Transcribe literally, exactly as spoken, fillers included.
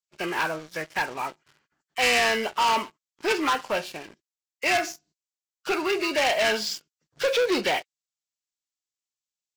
them out of their catalog. And um, here's my question: Is could we do that as? Could you do that?